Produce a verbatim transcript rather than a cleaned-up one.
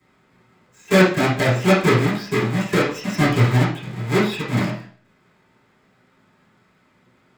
sept impasse La Perouse, dix-sept, six cent quarante, Vaux-sur-Mer